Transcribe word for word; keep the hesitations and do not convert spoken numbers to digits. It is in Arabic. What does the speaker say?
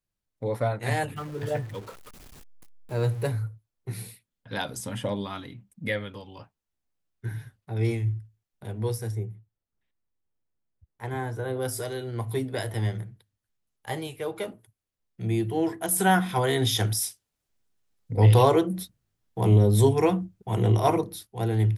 هو فعلا يا اخر الحمد اخر لله. كوكب. ثبتها. لا بس ما شاء الله عليك جامد والله. حبيبي. طيب بص يا سيدي، انا هسألك بقى السؤال النقيض بقى تماما. انهي كوكب بيدور اسرع حوالين الشمس؟ ماشي. عطارد ولا الزهرة ولا الارض ولا نبتون؟